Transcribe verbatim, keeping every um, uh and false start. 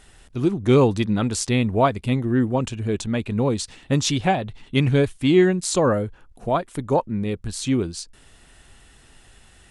The little girl didn't understand why the kangaroo wanted her to make a noise, and she had, in her fear and sorrow, quite forgotten their pursuers.